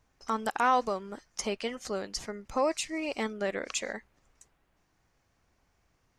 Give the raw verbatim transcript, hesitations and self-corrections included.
on the album take influence from poetry and literature.